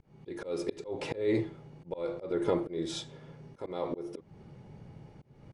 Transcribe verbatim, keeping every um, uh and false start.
because it's okay, but other companies come out with the